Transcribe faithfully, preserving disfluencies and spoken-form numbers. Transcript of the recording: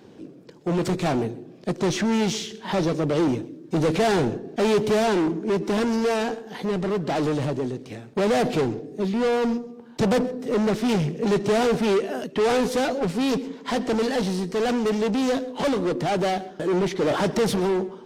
ومتكامل. التشويش حاجة طبيعية، إذا كان أي اتهام يتهمنا احنا بنرد على هذا الاتهام، ولكن اليوم ثبت أن فيه الاتهام فيه توانسة وفيه حتى من الأجهزة الأمن الليبية خلقت هذا المشكلة، حتى اسمه